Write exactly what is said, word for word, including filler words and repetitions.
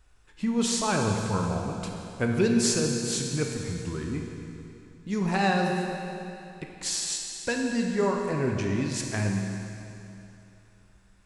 He was silent for a moment, and then said significantly, "You have expended your energies and